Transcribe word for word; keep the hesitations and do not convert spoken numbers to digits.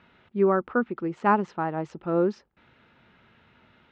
You are perfectly satisfied, I suppose?